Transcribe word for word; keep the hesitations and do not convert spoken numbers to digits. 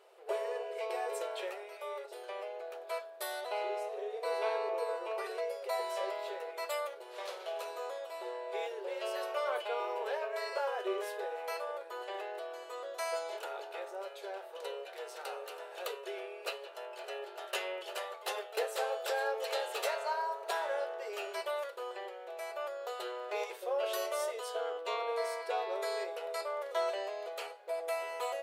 when he gets a chance. He's his underwear when he gets a chance. He leaves his mark on everybody's face. I guess I'll travel, guess I'll let it be. I guess I'll travel, yes, I guess I'll let her be. Before she sees her money stolen me.